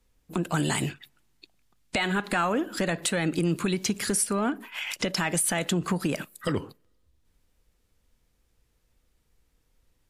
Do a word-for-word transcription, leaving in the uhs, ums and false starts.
und online. Bernhard Gaul, Redakteur im Innenpolitikressort der Tageszeitung Kurier. Hallo.